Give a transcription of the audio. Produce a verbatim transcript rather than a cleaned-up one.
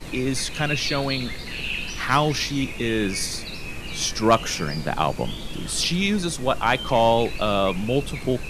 is kind of showing how she is structuring the album. She uses what I call uh, multiple